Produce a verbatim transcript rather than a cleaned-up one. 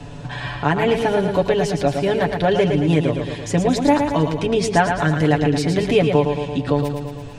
Ha analizado en COPE la situación actual del viñedo. Se muestra optimista ante la previsión del tiempo y con